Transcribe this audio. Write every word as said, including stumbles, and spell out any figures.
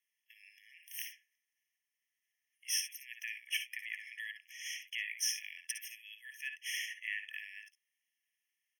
something like that, which will give you one hundred gigs, so definitely well worth it. And uh,